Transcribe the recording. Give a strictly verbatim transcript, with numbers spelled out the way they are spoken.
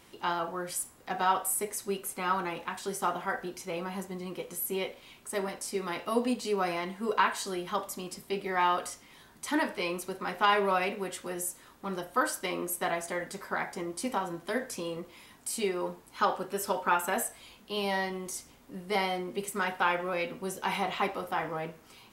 Uh, we're about six weeks now, and I actually saw the heartbeat today. My husband didn't get to see it because I went to my O B G Y N, who actually helped me to figure out a ton of things with my thyroid, which was one of the first things that I started to correct in two thousand thirteen to help with this whole process. And then because my thyroid was, I had hypothyroid,